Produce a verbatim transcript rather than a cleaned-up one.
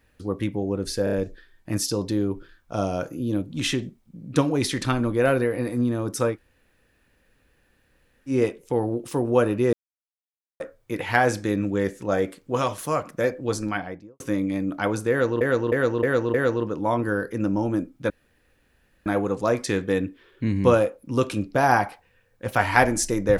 where people would have said, and still do, uh, you know, you should, don't waste your time, don't get out of there. And, and you know, it's like, it for for what it is. It has been with like, well, fuck, that wasn't my ideal thing, and I was there a little, there a little, there a little, there a little, there a little bit longer in the moment than I would have liked to have been. Mm-hmm. But looking back, if I hadn't stayed there